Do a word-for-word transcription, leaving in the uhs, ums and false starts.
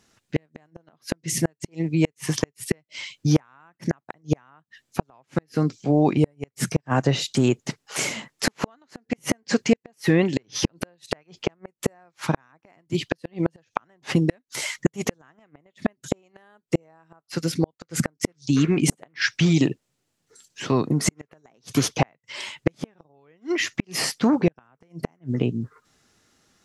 Wir werden dann auch so ein bisschen erzählen, wie jetzt das letzte Jahr, knapp ein Jahr verlaufen ist und wo ihr jetzt gerade steht. Zuvor noch so ein bisschen zu dir persönlich. Und da steige ich gerne mit der Frage ein, die ich persönlich immer sehr spannend finde. Der Dieter Lange, Management-Trainer, der hat so das Motto, das ganze Leben ist ein Spiel. So im Sinne der Leichtigkeit. Welche Rollen spielst du gerade in deinem Leben?